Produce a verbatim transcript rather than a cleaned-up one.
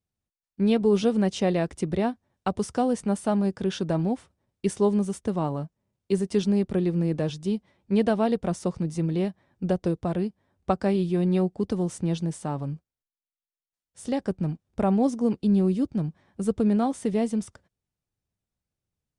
Небо уже в начале октября опускалось на самые крыши домов и словно застывало, и затяжные проливные дожди не давали просохнуть земле до той поры, пока ее не укутывал снежный саван. Слякотным, промозглым и неуютным запоминался Вяземск